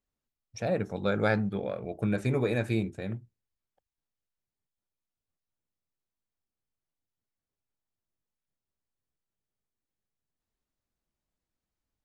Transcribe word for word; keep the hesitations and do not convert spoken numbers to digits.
مش عارف والله الواحد و- وكنا فين وبقينا فين، فاهم؟